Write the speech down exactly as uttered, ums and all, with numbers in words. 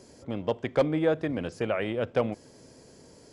من ضبط كميات من السلع التموينية.